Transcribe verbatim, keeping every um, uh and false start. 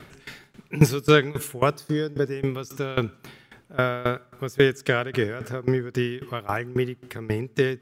sozusagen fortführen bei dem, was, der, äh, was wir jetzt gerade gehört haben über die oralen Medikamente,